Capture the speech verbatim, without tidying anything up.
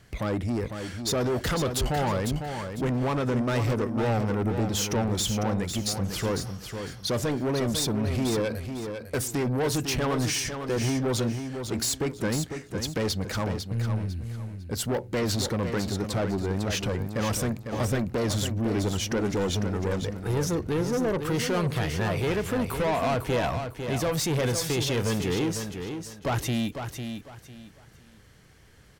played here. Played here. So there'll come, so a, time come a time when one of them may have it wrong and it'll be the strongest mind that gets them through. So I think Williamson here, if there was a challenge that he wasn't expecting, it's Baz McCullum. It's what Baz is going to bring to the table with the English team, and I think I think Baz is really going to strategise in and around that. There's a, there's a lot of pressure on Kane. Eh? He had a pretty quiet I P L. He's obviously had his fair share of injuries, but he